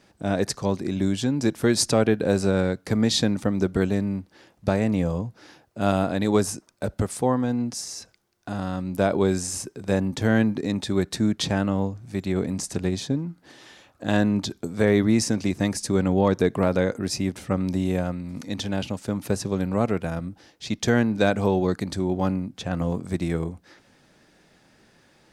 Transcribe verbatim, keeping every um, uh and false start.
Uh, it's called Illusions. It first started as a commission from the Berlin Biennial, uh, and it was a performance um, that was then turned into a two-channel video installation. And very recently, thanks to an award that Grada received from the um, International Film Festival in Rotterdam, she turned that whole work into a one-channel video.